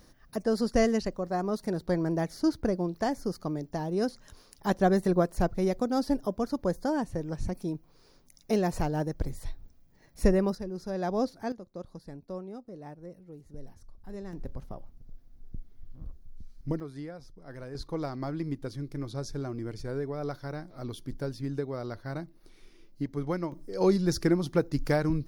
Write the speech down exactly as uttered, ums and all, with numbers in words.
A todos ustedes les recordamos que nos pueden mandar sus preguntas, sus comentarios a través del WhatsApp que ya conocen o, por supuesto, hacerlas aquí en la sala de prensa. Cedemos el uso de la voz al doctor José Antonio Velarde Ruiz Velasco. Adelante, por favor. Buenos días. Agradezco la amable invitación que nos hace la Universidad de Guadalajara al Hospital Civil de Guadalajara. Y pues bueno, hoy les queremos platicar un